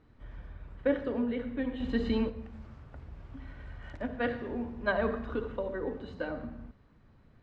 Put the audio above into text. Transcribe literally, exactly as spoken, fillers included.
Vechten om lichtpuntjes te zien. En vechten om na elke terugval weer op te staan.